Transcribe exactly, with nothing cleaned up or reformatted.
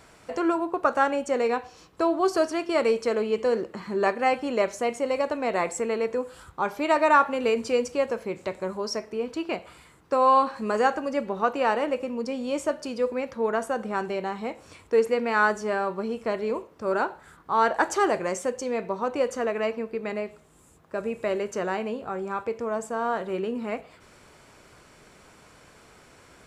तो लोगों को पता नहीं चलेगा। तो वो सोच रहे कि अरे चलो ये तो लग रहा है कि लेफ़्ट साइड से लेगा तो मैं राइट से ले लेती हूँ, और फिर अगर आपने लेन चेंज किया तो फिर टक्कर हो सकती है। ठीक है, तो मज़ा तो मुझे बहुत ही आ रहा है, लेकिन मुझे ये सब चीज़ों में थोड़ा सा ध्यान देना है, तो इसलिए मैं आज वही कर रही हूँ थोड़ा। और अच्छा लग रहा है सच्ची में, बहुत ही अच्छा लग रहा है, क्योंकि मैंने कभी पहले चलाए नहीं। और यहाँ पे थोड़ा सा रेलिंग है,